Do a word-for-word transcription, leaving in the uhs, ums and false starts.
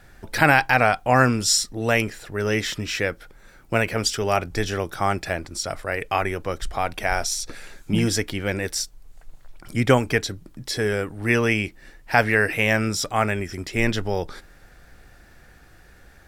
kind of at an arm's length relationship when it comes to a lot of digital content and stuff, right? Audiobooks, podcasts, music even. It's you don't get to to really have your hands on anything tangible.